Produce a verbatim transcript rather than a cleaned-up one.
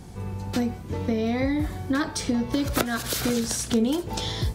like there, not too thick but not too skinny.